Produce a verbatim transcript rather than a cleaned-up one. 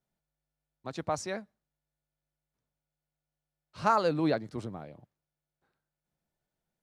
Macie pasję? Halleluja, niektórzy mają.